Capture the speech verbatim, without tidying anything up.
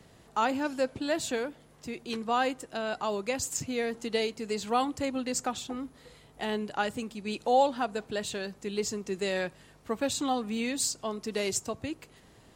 I have the pleasure to invite uh, our guests here today to this roundtable discussion, and I think we all have the pleasure to listen to their professional views on today's topic.